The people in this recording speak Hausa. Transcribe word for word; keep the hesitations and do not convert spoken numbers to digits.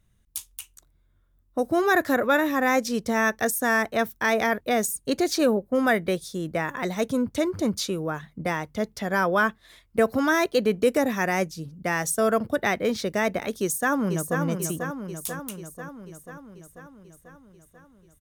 Hukumar Karɓar Haraji ta Ƙasa F I R S ita ce hukumar da ke da alhakin tantancewa da tattarawa da kuma ƙididdigar haraji da sauran kuɗaɗen shiga da ake samu na gwamnati.